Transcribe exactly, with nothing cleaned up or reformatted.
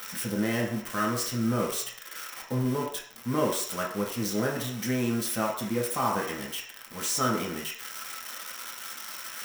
for the man who promised him most, or who looked most like what his limited dreams felt to be a father image or son image,